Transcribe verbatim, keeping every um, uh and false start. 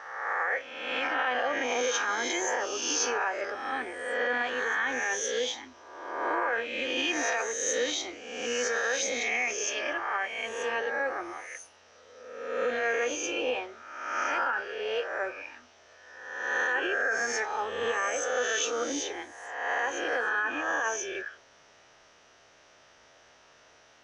You can find open-ended challenges that will teach you about the components and let you design your own solution. Or you can even start with the solution and use reverse engineering to take it apart and see how the program looks. When you are ready to begin, click on Create Program. Audio programs are called V Is or virtual instruments. That's because audio allows you to